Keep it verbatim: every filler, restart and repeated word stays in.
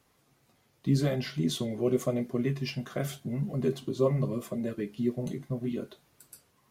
Diese Entschließung wurde von den politischen Kräften und insbesondere von der Regierung ignoriert.